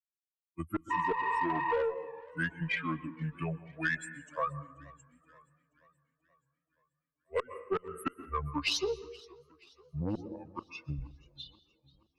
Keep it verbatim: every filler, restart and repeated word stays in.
But this is also about making sure that we don't waste the time that we have. Life benefit number seven, more opportunities.